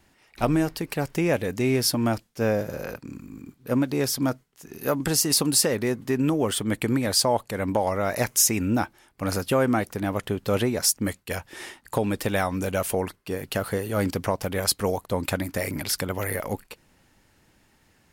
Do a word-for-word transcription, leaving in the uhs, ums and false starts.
Ja, men jag tycker att det är det. Det är som att, eh, ja men det är som att, ja precis som du säger, det, det når så mycket mer saker än bara ett sinne. På något sätt. Jag har ju märkt det när jag varit ute och rest mycket, kommit till länder där folk eh, kanske, jag inte pratar deras språk, de kan inte engelska eller vad det är. Och